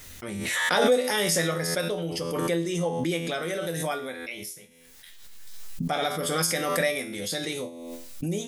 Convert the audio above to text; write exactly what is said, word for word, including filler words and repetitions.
Albert Einstein lo respeto mucho porque él dijo bien claro, oye lo que dijo Albert Einstein, para las personas que no creen en Dios. Él dijo, ni